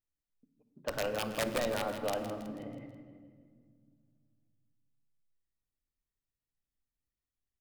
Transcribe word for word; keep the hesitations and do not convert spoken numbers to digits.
だから頑張りたいなとはありますね。